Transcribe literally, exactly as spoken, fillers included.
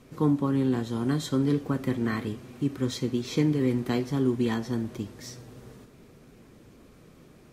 que componen la zona són del Quaternari i procedixen de ventalls al·luvials antics.